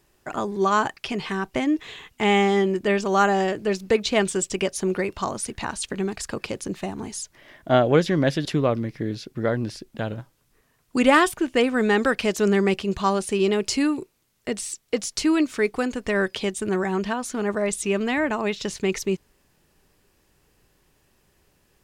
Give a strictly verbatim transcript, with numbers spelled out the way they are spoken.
A lot can happen, and there's a lot of there's big chances to get some great policy passed for New Mexico kids and families. Uh, what is your message to lawmakers regarding this data? We'd ask that they remember kids when they're making policy. You know, too, it's it's too infrequent that there are kids in the roundhouse. Whenever I see them there, it always just makes me